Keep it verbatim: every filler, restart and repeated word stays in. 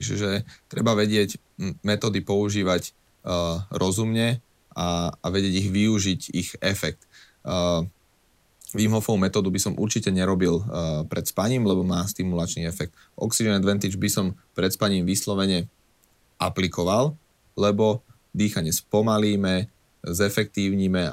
Čiže treba vedieť metódy používať uh, rozumne a, a vedieť ich využiť, ich efekt. Uh, Wim Hofovú metódu by som určite nerobil uh, pred spaním, lebo má stimulačný efekt. Oxygen Advantage by som pred spaním vyslovene aplikoval, lebo dýchanie spomalíme, zefektívnime